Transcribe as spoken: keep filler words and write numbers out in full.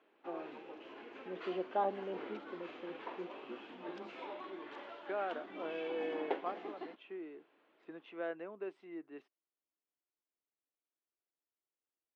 Não seja carne nem pizza, mas cara, é, particularmente, se não tiver nenhum desse, desse